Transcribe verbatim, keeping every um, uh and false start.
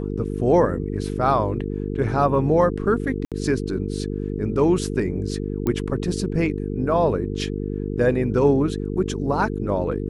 the form is found to have a more perfect existence in those things which participate knowledge than in those which lack knowledge.